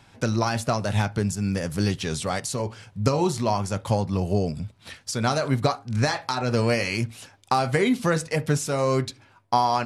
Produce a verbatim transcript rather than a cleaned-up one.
the lifestyle that happens in their villages, right? So those logs are called lorong. So now that we've got that out of the way, our very first episode on